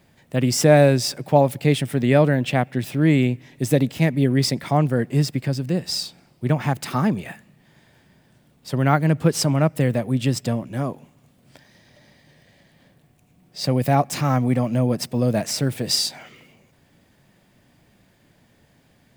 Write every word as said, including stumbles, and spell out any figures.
that he says a qualification for the elder in chapter three is that he can't be a recent convert is because of this. We don't have time yet. So we're not going to put someone up there that we just don't know. So without time, we don't know what's below that surface.